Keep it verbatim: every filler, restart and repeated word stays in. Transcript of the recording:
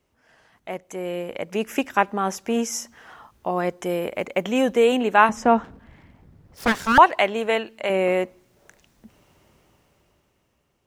At, øh, at vi ikke fik ret meget at spise, og at, øh, at, at livet det egentlig var så, så hårdt alligevel. Øh,